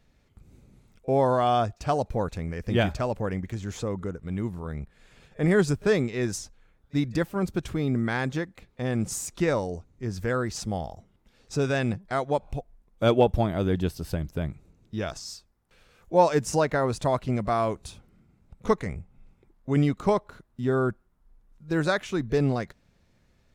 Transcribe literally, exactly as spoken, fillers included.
Or uh, teleporting. They think yeah. you're teleporting because you're so good at maneuvering. And here's the thing is the difference between magic and skill is very small. So then at what point... At what point are they just the same thing? Yes. Well, it's like I was talking about cooking. When you cook, you're... There's actually been like